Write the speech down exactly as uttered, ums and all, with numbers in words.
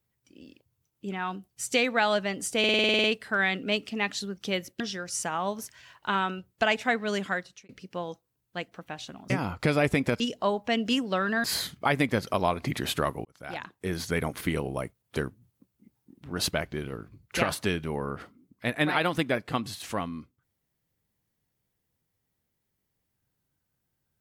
you know, stay relevant, stay current, make connections with kids, be yourselves. Um, but I try really hard to treat people like professionals. Yeah, because I think that's... Be open, be learners. I think that's a lot of teachers struggle with that. Yeah. Is they don't feel like they're respected or trusted yeah. or... And, and right. I don't think that comes from...